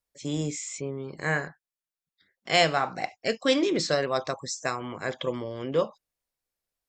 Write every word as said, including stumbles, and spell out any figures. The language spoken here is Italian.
Tantissimi, eh. E vabbè, e quindi mi sono rivolta a questo altro mondo